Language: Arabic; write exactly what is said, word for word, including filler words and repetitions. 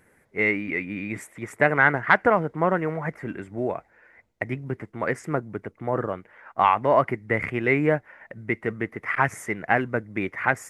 ي- يس- يستغنى عنها، حتى لو هتتمرن يوم واحد في الاسبوع. اديك بتتم... اسمك بتتمرن، اعضائك الداخليه بت... بتتحسن، قلبك بيتحسن.